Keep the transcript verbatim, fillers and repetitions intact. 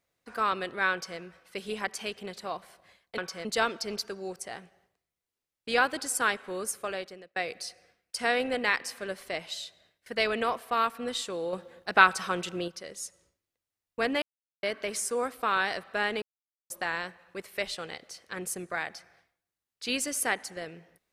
the garment round him, for he had taken it off, and jumped into the water. The other disciples followed in the boat, towing the net full of fish, for they were not far from the shore, about a hundred meters. When they landed, they saw a fire of burning coals there with fish on it and some bread. Jesus said to them,